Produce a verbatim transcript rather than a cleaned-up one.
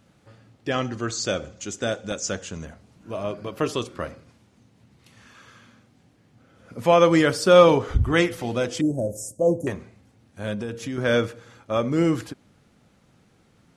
down to verse seven, just that, that section there. Uh, but first let's pray. Father, we are so grateful that you have spoken and that you have uh, moved